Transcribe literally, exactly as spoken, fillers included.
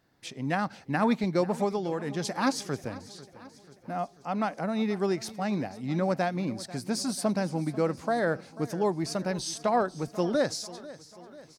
And now, now we can go before the Lord and just ask for things. Now, I'm not, I don't need to really explain that. You know what that means. Because this is sometimes when we go to prayer with the Lord, we sometimes start with the list.